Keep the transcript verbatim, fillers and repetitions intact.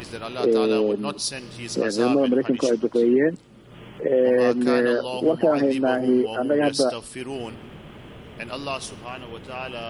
that Allah Ta'ala would not send His azab and punishment. وَمَا كَانَ اللَّهُ مُعَذِّبَهُمْ وَهُمْ يَسْتَغْفِرُونَ. And Allah Subhanahu wa Ta'ala